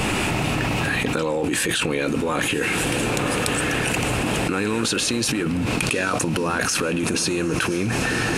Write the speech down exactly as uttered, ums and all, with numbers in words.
That'll all be fixed when we add the black here. Now you'll notice there seems to be a gap of black thread you can see in between.